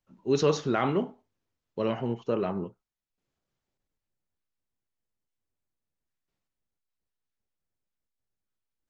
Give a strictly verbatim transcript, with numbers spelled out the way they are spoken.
ويصل وصف اللي عامله ولا محمود مختار اللي عامله؟